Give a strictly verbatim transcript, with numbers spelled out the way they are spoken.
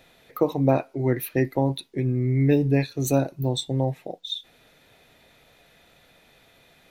Korba où elle fréquente une médersa dans son enfance.